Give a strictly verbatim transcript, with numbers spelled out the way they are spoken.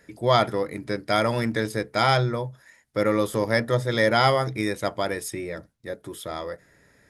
y cuatro intentaron interceptarlo, pero los objetos aceleraban y desaparecían, ya tú sabes.